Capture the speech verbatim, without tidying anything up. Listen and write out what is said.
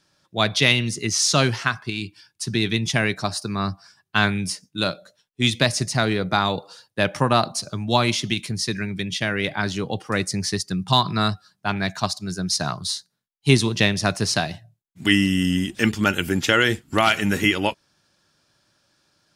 why James is so happy to be a Vincere customer. And look, who's better to tell you about their product and why you should be considering Vincere as your operating system partner than their customers themselves. Here's what James had to say. We implemented Vincere right in the heat of lockdown.